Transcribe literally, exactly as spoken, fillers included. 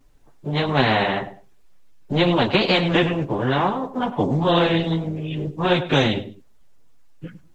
nhưng mà nhưng mà cái ending của nó nó cũng hơi hơi kỳ.